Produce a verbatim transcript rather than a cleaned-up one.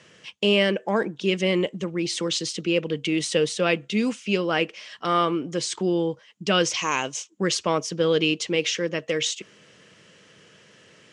and aren't given the resources to be able to do so. So I do feel like um, the school does have responsibility to make sure that their students